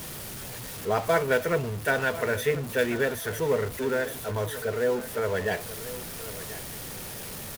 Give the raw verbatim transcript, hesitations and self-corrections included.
La part de tramuntana presenta diverses obertures amb els carreus treballats.